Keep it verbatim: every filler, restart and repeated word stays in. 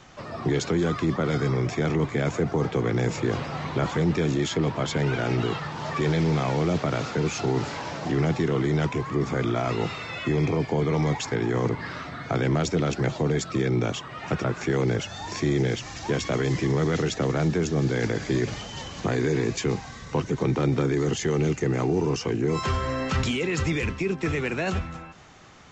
Y estoy aquí para denunciar lo que hace Puerto Venecia. La gente allí se lo pasa en grande. Tienen una ola para hacer surf y una tirolina que cruza el lago y un rocódromo exterior, además de las mejores tiendas, atracciones, cines y hasta veintinueve restaurantes donde elegir. Hay derecho, porque con tanta diversión el que me aburro soy yo. ¿Quieres divertirte de verdad?